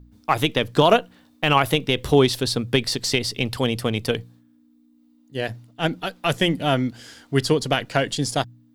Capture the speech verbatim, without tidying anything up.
I think they've got it, and I think they're poised for some big success in twenty twenty-two. Yeah, um, I, I think um, we talked about coaching staff.